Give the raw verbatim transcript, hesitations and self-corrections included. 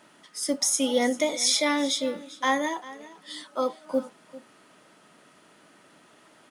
Subsiguiente, Sanji Hada ocupó